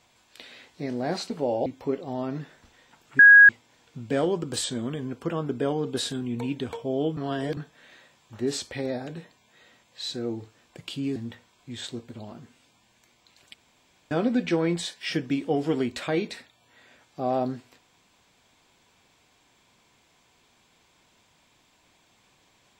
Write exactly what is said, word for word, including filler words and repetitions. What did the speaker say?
And last of all, you put on the bell of the bassoon. And to put on the bell of the bassoon, you need to hold on this pad so the key and you slip it on. None of the joints should be overly tight. Um,